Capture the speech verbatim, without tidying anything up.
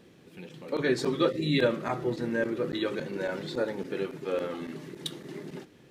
finished product. Okay, so we've got the um, apples in there, we've got the yogurt in there. I'm just adding a bit of um,